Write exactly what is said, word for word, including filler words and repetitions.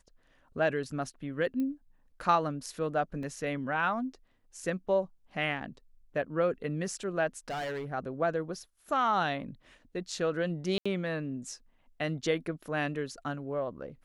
Letters must be written, columns filled up in the same round, simple hand that wrote in Mister Lett's diary how the weather was fine, the children demons, and Jacob Flanders unworldly.